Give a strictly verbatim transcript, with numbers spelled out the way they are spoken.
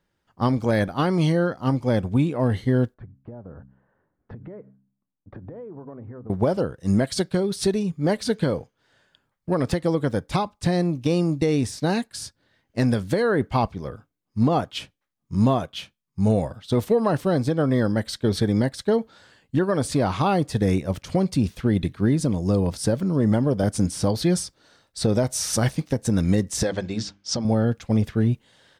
I'm glad I'm here. I'm glad we are here together. Today, today we're going to hear the weather in Mexico City, Mexico. We're going to take a look at the top ten game day snacks and the very popular, much, much more. So for my friends in or near Mexico City, Mexico, you're going to see a high today of twenty-three degrees and a low of seven. Remember, that's in Celsius. So that's, I think that's in the mid seventies somewhere, twenty-three.